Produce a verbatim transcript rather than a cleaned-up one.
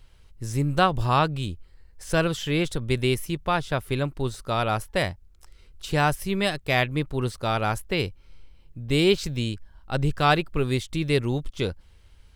ज़िंदा भाग गी सर्वश्रेश्ठ बदेसी भाशा फिल्म पुरस्कार आस्तै छेआसमें अकैडमी पुरस्कार आस्तै देश दी आधिकारिक प्रविश्टी दे रूप च